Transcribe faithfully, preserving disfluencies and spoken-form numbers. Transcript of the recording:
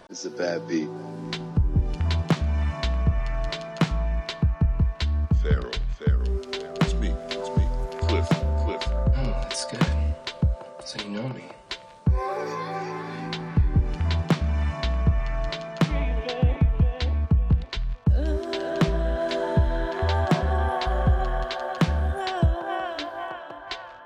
It's a bad beat. Pharaoh, Pharaoh, Pharaoh. It's me, it's me. Cliff, Cliff. Oh, that's good. So you know me.